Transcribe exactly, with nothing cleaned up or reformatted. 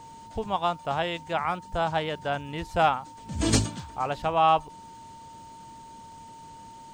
ku maqan tahay gacanta hay'adda nisa al-shabaab